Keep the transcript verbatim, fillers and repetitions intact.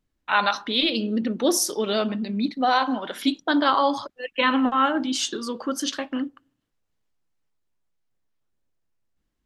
A nach B, irgendwie mit dem Bus oder mit einem Mietwagen oder fliegt man da auch äh, gerne mal, die sch- so kurze Strecken?